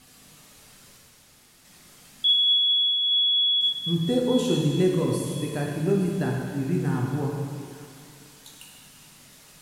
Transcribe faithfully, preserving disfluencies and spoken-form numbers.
Rute Oshodi Lagos dịka kilomita iri na abụọ.